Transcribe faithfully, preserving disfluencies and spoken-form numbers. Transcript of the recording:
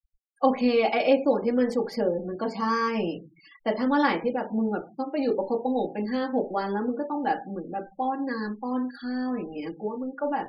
โอเคไอ้ไอ้ส่วนที่มันฉุกเฉินมันก็ใช่แต่ถ้าเมื่อไหร่ที่แบบมึงแบบต้องไปอยู่ประคบประหงมเป็นห้าหกวันแล้วมึงก็ต้องแบบเหมือนแบบป้อนน้ำป้อนข้าวอย่างเงี้ยกูว่ามันก็แบบ